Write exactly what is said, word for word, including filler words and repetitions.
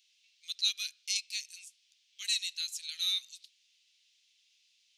मतलब एक बड़े नेता से लड़ा।